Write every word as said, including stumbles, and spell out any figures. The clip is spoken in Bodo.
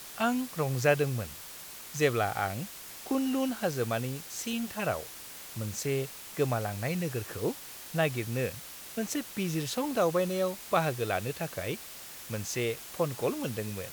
आं रंजादोंमोन जेब्ला आं कुन-लुन हाजोमानि सिंथाराव मोनसे गोमालांनाय नोगोरखौ नागिरनो मोनसे बिजिरसं दावबायनायाव बाहागो लानो थाखाय मोनसे फ'न कल मोनदोंमोन।